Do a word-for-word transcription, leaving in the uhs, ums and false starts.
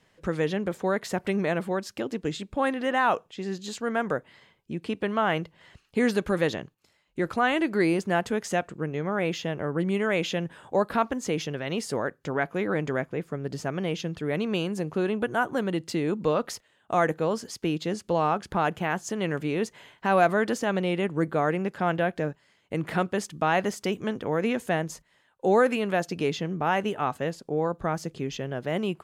provision before accepting Manafort's guilty plea. She pointed it out. She says, just remember, you keep in mind, here's the provision. Your client agrees not to accept remuneration or remuneration or compensation of any sort, directly or indirectly, from the dissemination through any means, including but not limited to books, articles, speeches, blogs, podcasts, and interviews, however disseminated regarding the conduct of, encompassed by the statement or the offense or the investigation by the office or prosecution of any